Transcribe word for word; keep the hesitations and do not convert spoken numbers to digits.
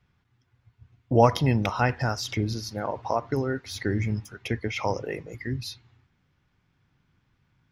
Walking in the high pastures is now a popular excursion for Turkish holiday makers.